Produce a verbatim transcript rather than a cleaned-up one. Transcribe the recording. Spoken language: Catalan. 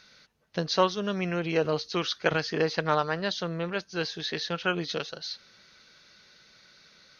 Tan sols una minoria dels turcs que resideixen a Alemanya són membres d'associacions religioses.